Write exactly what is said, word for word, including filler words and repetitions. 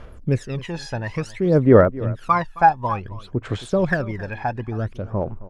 Miss Interest and a History of Europe in five fat volumes, which were so heavy that it had to be left at home.